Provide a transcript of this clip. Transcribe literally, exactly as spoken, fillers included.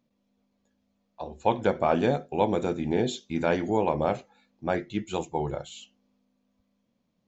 Al foc de palla, l'home de diners, i d'aigua a la mar mai tips els veuràs.